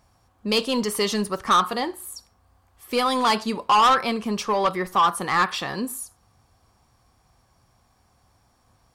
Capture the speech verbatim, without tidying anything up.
making decisions with confidence, feeling like you are in control of your thoughts and actions,